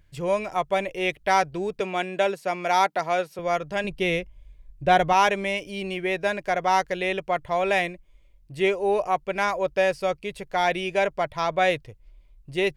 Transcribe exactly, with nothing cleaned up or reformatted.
Zhong अपन एकटा दूतमंडल सम्राट हर्षवर्धन के दरबारमे ई निवेदन करबाक लेल पठओलनि जे ओ अपना ओतयसँ किछु कारीगर पठाबथि जे